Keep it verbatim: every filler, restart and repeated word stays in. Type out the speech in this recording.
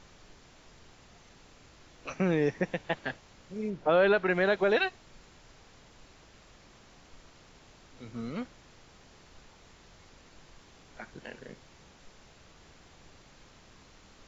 A ver, la primera, ¿cuál era? Ujú. Ah, la-